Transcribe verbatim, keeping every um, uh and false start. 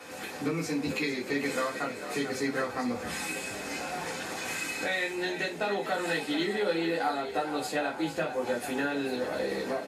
¿Dónde sentís que, que hay que trabajar, que hay que seguir trabajando? En intentar buscar un equilibrio e ir adaptándose a la pista, porque al final eh,